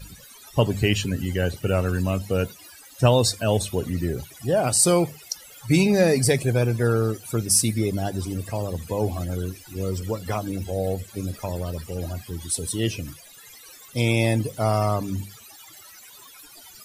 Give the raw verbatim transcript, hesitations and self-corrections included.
publication that you guys put out every month, but tell us else what you do. Yeah, so being the executive editor for the C B A magazine, the Colorado Bowhunter, was what got me involved in the Colorado Bowhunters Association. And um,